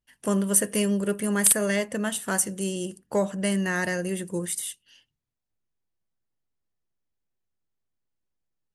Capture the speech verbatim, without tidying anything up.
Quando você tem um grupinho mais seleto, é mais fácil de coordenar ali os gostos.